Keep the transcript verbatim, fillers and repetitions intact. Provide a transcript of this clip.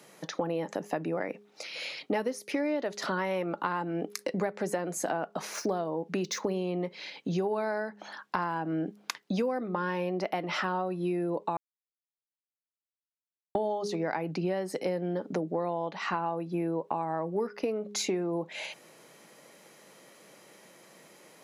the twentieth of February. Now, this period of time um, represents a, a flow between your um, your mind and how you are goals or your ideas in the world, how you are working to